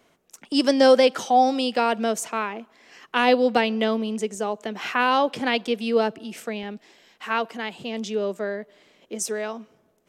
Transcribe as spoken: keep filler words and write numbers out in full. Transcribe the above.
Even though they call me God Most High, I will by no means exalt them. How can I give you up, Ephraim? How can I hand you over, Israel?